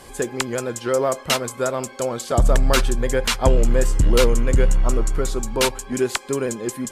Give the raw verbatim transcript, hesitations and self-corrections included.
Take me on the drill, I promise that I'm throwing shots. I'm merchant, nigga, I won't miss, little nigga. I'm the principal, you the student. If you